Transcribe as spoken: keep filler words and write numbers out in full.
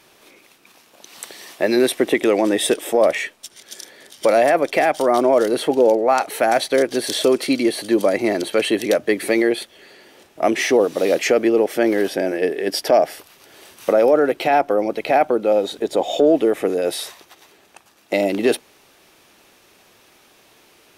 And in this particular one, they sit flush. But I have a capper on order. This will go a lot faster. This is so tedious to do by hand, especially if you got big fingers. I'm short, but I got chubby little fingers, and it, it's tough. But I ordered a capper, and what the capper does, it's a holder for this, and you just